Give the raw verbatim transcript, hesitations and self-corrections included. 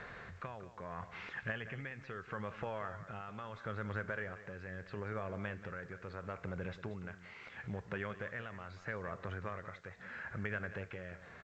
kaukaa, eli mentor from afar. Uh, mä uskon semmoiseen periaatteeseen, että sulla on hyvä olla mentoreita, jotta sä et välttämättä edes tunne, mutta joiden elämää sä seuraat tosi tarkasti, mitä ne tekee,